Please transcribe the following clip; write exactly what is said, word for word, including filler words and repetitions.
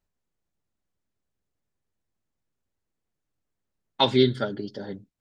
Auf jeden Fall gehe ich dahin.